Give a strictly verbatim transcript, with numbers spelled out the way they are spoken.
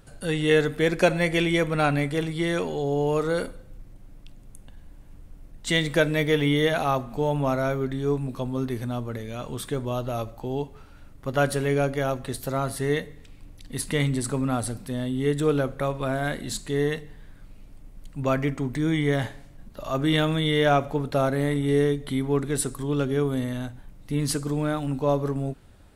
ये रिपेयर करने के लिए, बनाने के लिए और चेंज करने के लिए आपको हमारा वीडियो मुकम्मल दिखना पड़ेगा। उसके बाद आपको पता चलेगा कि आप किस तरह से इसके हिंजेस को बना सकते हैं। ये जो लैपटॉप है इसके बॉडी टूटी हुई है, तो अभी हम ये आपको बता रहे हैं। ये कीबोर्ड के स्क्रू लगे हुए हैं, तीन स्क्रू हैं, उनको आप रिमूव